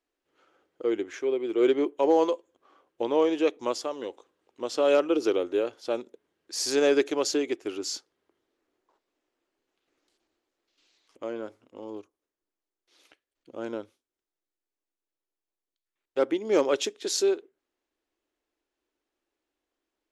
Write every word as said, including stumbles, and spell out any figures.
Öyle bir şey olabilir. Öyle bir ama onu ona oynayacak masam yok. Masa ayarlarız herhalde ya. Sen sizin evdeki masayı getiririz. Aynen. Olur. Aynen. Ya bilmiyorum açıkçası